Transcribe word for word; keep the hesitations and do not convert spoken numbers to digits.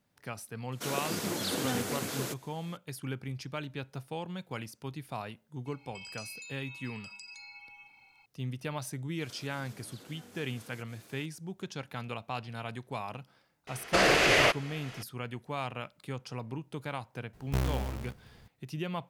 Podcast è molto altro su radio quattro punto com e sulle principali piattaforme quali Spotify, Google Podcast e iTunes. Ti invitiamo a seguirci anche su Twitter, Instagram e Facebook cercando la pagina Radio Quar, a scriverci i commenti su radioquar chiocciola bruttocarattere punto org e ti diamo appuntamento